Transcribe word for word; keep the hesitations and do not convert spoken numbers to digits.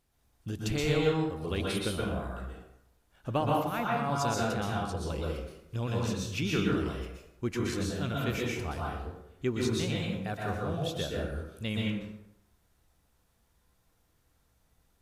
The Tale of Lake Spenard. About five miles out of town is a lake, known as Jeter Lake, which was an unofficial title. It was named after a homesteader named